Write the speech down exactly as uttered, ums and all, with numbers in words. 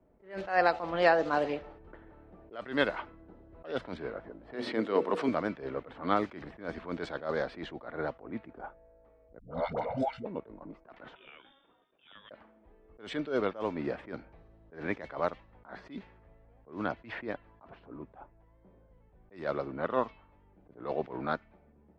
Presidenta de la Comunidad de Madrid. La primera. Varias consideraciones. ¿eh? Siento profundamente en lo personal que Cristina Cifuentes acabe así su carrera política. Yo no tengo amistad personal. Pero siento de verdad la humillación de tener que acabar así por una pifia absoluta. Ella habla de un error, desde luego por una